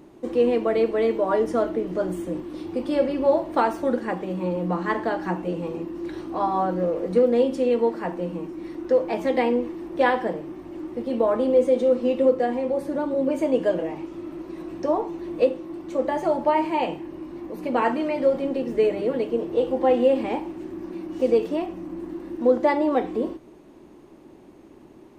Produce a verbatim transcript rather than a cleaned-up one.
चुके हैं बड़े बड़े बॉल्स और पिंपल्स से, क्योंकि अभी वो फास्ट फूड खाते हैं, बाहर का खाते हैं और जो नहीं चाहिए वो खाते हैं। तो ऐसा टाइम क्या करें, क्योंकि बॉडी में से जो हीट होता है वो पूरा मुंह में से निकल रहा है। तो एक छोटा सा उपाय है, उसके बाद भी मैं दो तीन टिप्स दे रही हूँ, लेकिन एक उपाय ये है कि देखिए मुल्तानी मिट्टी